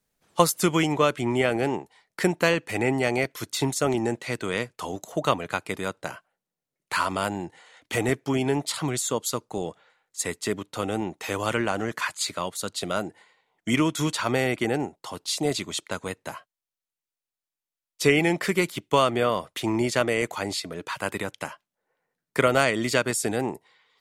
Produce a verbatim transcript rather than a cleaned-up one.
허스트 부인과 빅리 양은 큰딸 베넷 양의 부침성 있는 태도에 더욱 호감을 갖게 되었다. 다만 베넷 부인은 참을 수 없었고 셋째부터는 대화를 나눌 가치가 없었지만 위로 두 자매에게는 더 친해지고 싶다고 했다. 제이는 크게 기뻐하며 빅리 자매의 관심을 받아들였다. 그러나 엘리자베스는